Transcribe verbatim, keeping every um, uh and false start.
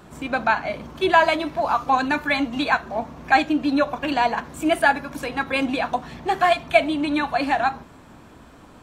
Si babae, kilala niyo po ako na friendly ako. Kahit hindi niyo ako kilala, sinasabi ko po sa inyo na friendly ako, na kahit kanino niyo ako iharap,